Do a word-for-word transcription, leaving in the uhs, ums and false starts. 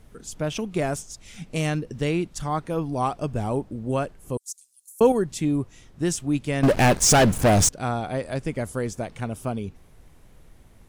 special guests, and they talk a lot about what folks can look forward to this weekend at Cybfest. Uh, I, I think I phrased that kind of funny.